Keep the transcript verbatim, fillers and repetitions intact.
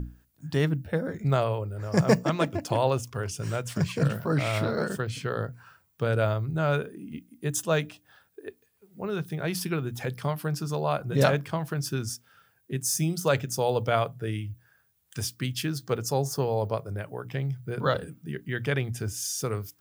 David Perry. No, no, no. I'm, I'm like the tallest person. That's for sure. for uh, sure. For sure. But um, no, it's like one of the things, I used to go to the TED conferences a lot. And the yeah. TED conferences, it seems like it's all about the the speeches, but it's also all about the networking. The, right. You're, you're getting to sort of